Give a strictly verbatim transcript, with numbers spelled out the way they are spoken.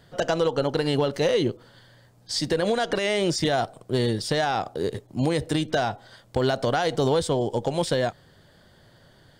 atacando a los que no creen igual que ellos. Si tenemos una creencia, eh, sea eh, muy estricta por la Torá y todo eso, o, o como sea,